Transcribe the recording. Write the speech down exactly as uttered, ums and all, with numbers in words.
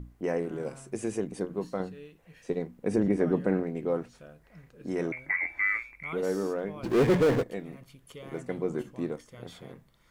Y ahí le das. Ah, Ese es el que se ocupa. sí, if, Sí, es el que se before ocupa en you're minigolf. set and Y it's el uh, nice driver, right? for the En and you los can campos de move from tiro. Ajá. extension